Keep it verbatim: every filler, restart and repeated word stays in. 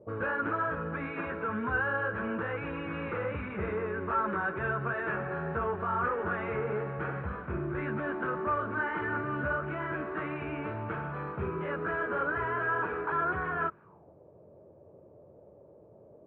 There must be some working days while my girlfriend's so far away. Please, Mister Postman, look and see if there's a letter, a letter.